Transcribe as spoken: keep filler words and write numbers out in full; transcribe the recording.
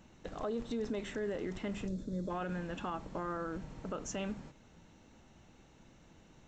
All you have to do is make sure that your tension from your bottom and the top are about the same.